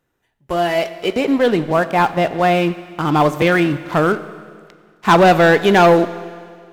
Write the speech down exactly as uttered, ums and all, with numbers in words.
But it didn't really work out that way. Um, I was very hurt. However, you know,